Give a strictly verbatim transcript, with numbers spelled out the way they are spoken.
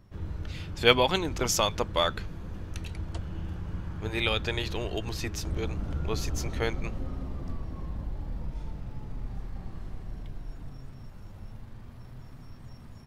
Das wäre aber auch ein interessanter Bug. Wenn die Leute nicht oben sitzen würden, oder sitzen könnten.